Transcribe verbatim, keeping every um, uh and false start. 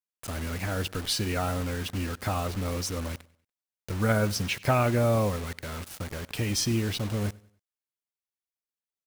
I mean, like Harrisburg City Islanders, New York Cosmos, then like the Revs in Chicago, or like a like a K C or something like that.